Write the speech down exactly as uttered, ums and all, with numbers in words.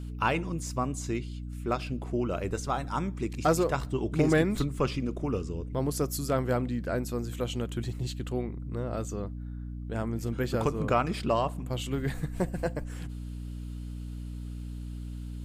einundzwanzig Flaschen Cola. Ey, das war ein Anblick. Ich, also, ich dachte, okay, Moment, es gibt fünf verschiedene Cola-Sorten. Man muss dazu sagen, wir haben die einundzwanzig Flaschen natürlich nicht getrunken. Ne? Also, wir haben in so einem Becher. Wir konnten so gar nicht schlafen. Ein paar Schlücke.